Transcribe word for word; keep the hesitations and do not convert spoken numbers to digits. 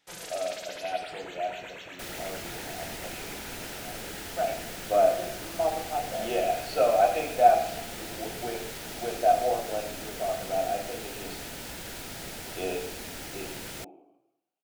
uh, a natural reaction that you already have. Right. But multiply that. Yeah. So I think that's with with that more blend you were talking about. I think it just it it